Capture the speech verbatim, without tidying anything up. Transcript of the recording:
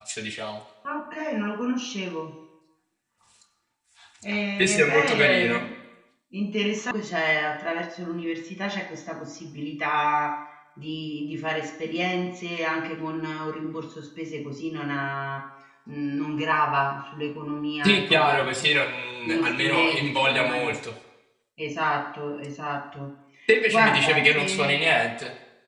se diciamo. Ah, ok, non lo conoscevo. Sì, sì, Eh, è molto carino. beh, interessante, cioè, attraverso l'università c'è questa possibilità di, di fare esperienze anche con un rimborso spese, così non ha, non grava sull'economia, Sì, ecco, chiaro, de- così non- dello almeno studente, invoglia insomma. molto. Esatto, esatto. Te invece mi dicevi Guarda, che non suoni eh, niente.